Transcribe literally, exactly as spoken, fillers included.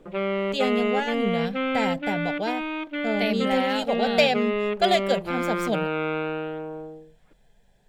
เตียงยังว่างอยู่นะแต่แต่บอกว่าเออมีเจ้าหน้าที่บอกว่าเต็มก็เลยเกิดความสับสน